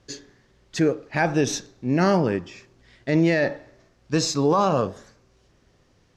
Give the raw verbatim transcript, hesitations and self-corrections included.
to have this knowledge, and yet this love